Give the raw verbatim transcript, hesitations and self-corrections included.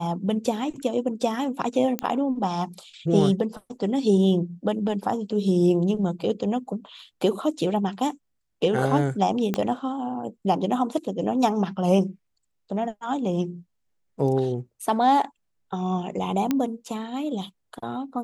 bên trái chơi với bên trái, bên phải chơi với bên phải, đúng không bà? Đúng rồi. Thì bên phải tụi nó hiền, bên bên phải thì tôi hiền, nhưng mà kiểu tụi nó cũng kiểu khó chịu ra mặt á, kiểu khó À, làm gì tụi nó khó làm tụi nó không thích là tụi nó nhăn mặt liền, tụi nó nói liền. ồ, Xong á, ờ, là đám bên trái là có con